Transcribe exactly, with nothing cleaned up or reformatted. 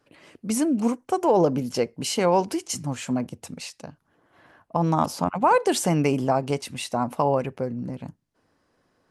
Bizim grupta da olabilecek bir şey olduğu için hoşuma gitmişti. Ondan sonra vardır senin de illa geçmişten favori bölümlerin.